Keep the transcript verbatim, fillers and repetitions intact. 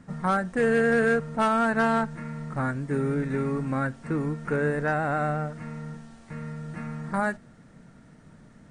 අද පාරා කඳුළු මතු කරා